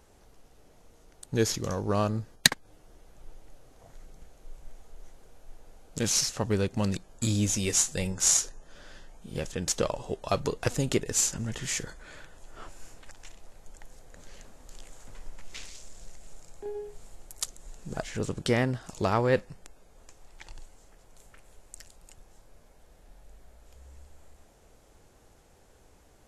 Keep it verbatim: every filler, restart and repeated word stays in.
This you want to run. This is probably like one of the easiest things you have to install. I, I think it is. I'm not too sure. That shows up again. Allow it.